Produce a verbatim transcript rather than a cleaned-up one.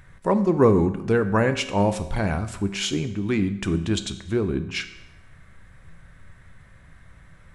From the road there branched off a path which seemed to lead to a distant village.